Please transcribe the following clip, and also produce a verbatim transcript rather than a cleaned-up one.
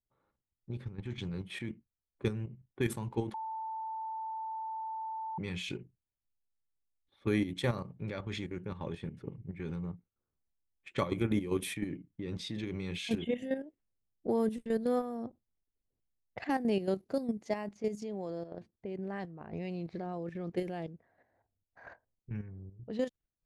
你可能就只能去跟对方沟通面试，所以这样应该会是一个更好的选择，你觉得呢？找一个理由去延期这个面我试。其实我觉得看哪个更加接近我的 deadline 吧，因为你知道我这种 deadline，嗯，我觉得。